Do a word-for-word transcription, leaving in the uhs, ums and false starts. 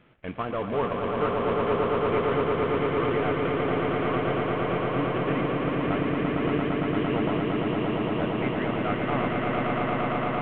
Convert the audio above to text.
and find out more about the